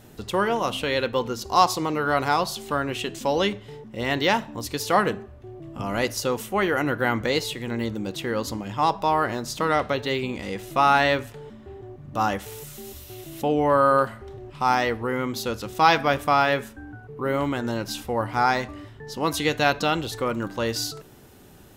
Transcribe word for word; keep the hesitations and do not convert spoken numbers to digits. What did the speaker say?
Tutorial, I'll show you how to build this awesome underground house, furnish it fully, and yeah, let's get started. Alright, so for your underground base, you're going to need the materials on my hotbar, and start out by taking a five by four high room. So it's a five by five room, and then it's four high. So once you get that done, just go ahead and replace